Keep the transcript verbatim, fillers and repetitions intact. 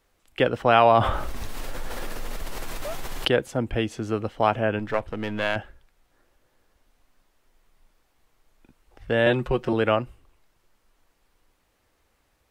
get the flour, get some pieces of the flathead and drop them in there. Then put the lid on.